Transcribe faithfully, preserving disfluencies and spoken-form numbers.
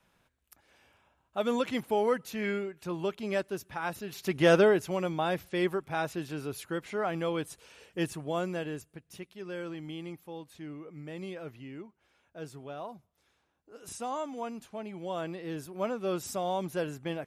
I've been looking forward to, to looking at this passage together. It's one of my favorite passages of Scripture. I know it's it's one that is particularly meaningful to many of you as well. Psalm one twenty-one is one of those psalms that has been a